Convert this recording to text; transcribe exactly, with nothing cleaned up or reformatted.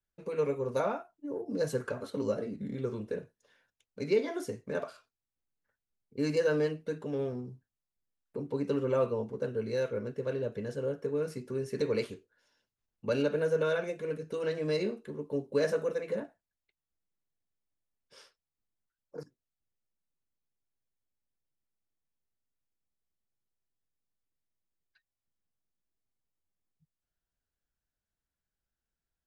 después lo recordaba, yo me acercaba a saludar y, y lo tontera. Hoy día ya no sé, me da paja. Y hoy día también estoy como un poquito al otro lado, como puta, en realidad realmente vale la pena saludar a este weón si estuve en siete colegios. ¿Vale la pena saludar a alguien con el que estuve un año y medio, que con cueva se acuerda de mi cara?